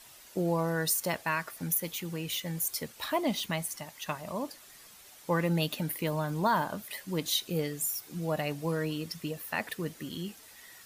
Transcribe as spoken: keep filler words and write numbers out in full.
or step back from situations to punish my stepchild or to make him feel unloved, which is what I worried the effect would be.